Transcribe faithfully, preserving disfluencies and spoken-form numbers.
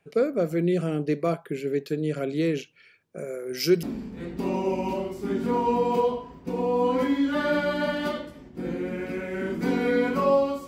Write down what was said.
Va venir un débat que je vais tenir à Liège euh, jeudi.